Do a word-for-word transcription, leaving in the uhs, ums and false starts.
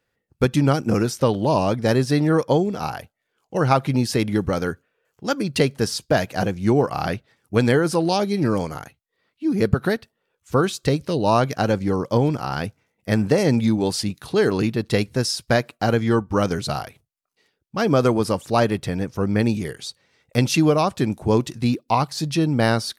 but do not notice the log that is in your own eye? Or how can you say to your brother, let me take the speck out of your eye, when there is a log in your own eye? You hypocrite! First take the log out of your own eye, and then you will see clearly to take the speck out of your brother's eye. My mother was a flight attendant for many years, and she would often quote the oxygen mask